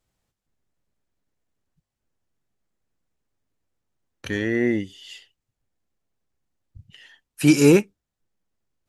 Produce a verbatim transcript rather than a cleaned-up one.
اوكي. في ايه؟